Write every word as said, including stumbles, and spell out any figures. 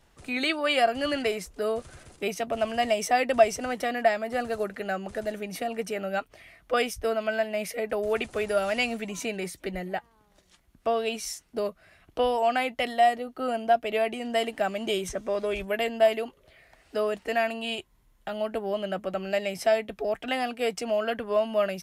കിളി പോയി ഇറങ്ങുന്നുണ്ട് ഗൈസ്. ഗൈസ് അപ്പോൾ നമ്മൾ നൈസായിട്ട് ബൈസിനെ വെച്ചാൽ ഡാമേജ് നമുക്ക് കൊടുക്കുന്നുണ്ട്. നമുക്ക് എന്തായാലും ഫിനിഷ് നമുക്ക് ചെയ്യാൻ നോക്കാം. അപ്പോൾ ഗൈസ് ദോ നമ്മൾ നൈസായിട്ട് ഓടിപ്പോയതോ അവനെ അങ്ങ് ഫിനിഷ് ചെയ്യണ്ട ഗൈസ്. പിന്നല്ല അപ്പോൾ ഗൈസ് ദോ അപ്പോൾ ഓണായിട്ട് എല്ലാവർക്കും എന്താ പരിപാടി എന്തായാലും കമൻറ്റ് ഗൈസ്. അപ്പോൾ അതോ ഇവിടെ എന്തായാലും ദോ ഒരുത്തനാണെങ്കിൽ അങ്ങോട്ട് പോകുന്നുണ്ട്. അപ്പോൾ നമ്മൾ നൈസായിട്ട് പോർട്ടലെ ഞങ്ങൾക്ക് വെച്ച് മുകളിലോട്ട് പോകാൻ പോകണം.